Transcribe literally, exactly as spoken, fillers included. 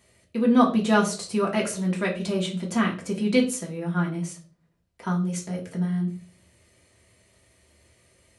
It would not be just to your excellent reputation for tact if you did so, Your Highness, calmly spoke the man.